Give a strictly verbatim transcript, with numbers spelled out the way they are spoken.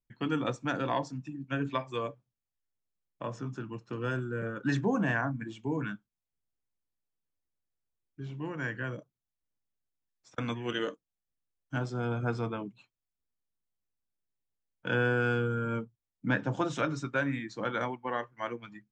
كل الاسماء العواصم تيجي في دماغي في لحظه بقى. عاصمه البرتغال آه، لشبونه يا عم، لشبونه. لشبونه يا جدع. استنى دوري بقى. هذا هذا دوري. أه... ما... طب خد السؤال ده، صدقني سؤال اول مره اعرف المعلومه دي.